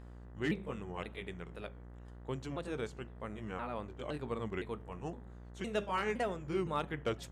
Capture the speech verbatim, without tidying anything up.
Wait பண்ணுவோம் அடிக்கடி இந்த இடத்துல கொஞ்சமாச்சும் ரெஸ்பெக்ட் பண்ணி மேலே வந்துட்டு அதுக்கப்புறம் தான் பிரேக் அவுட் பண்ணும். ஸோ இந்த பாயிண்ட்டை வந்து மார்க்கெட் டச்